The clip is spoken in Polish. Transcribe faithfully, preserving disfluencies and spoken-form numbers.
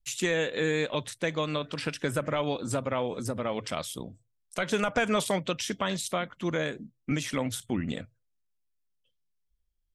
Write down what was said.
od tego no, troszeczkę zabrało, zabrało, zabrało czasu. Także na pewno są to trzy państwa, które myślą wspólnie.